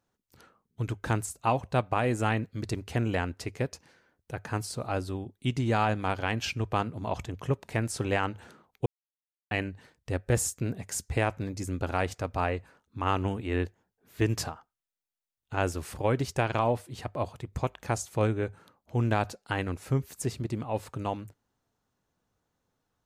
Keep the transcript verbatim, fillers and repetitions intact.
Und du kannst auch dabei sein mit dem Kennenlernticket. Da kannst du also ideal mal reinschnuppern, um auch den Club kennenzulernen. Und einen der besten Experten in diesem Bereich dabei, Manuel Winter. Also freu dich darauf. Ich habe auch die Podcast-Folge hunderteinundfünfzig mit ihm aufgenommen.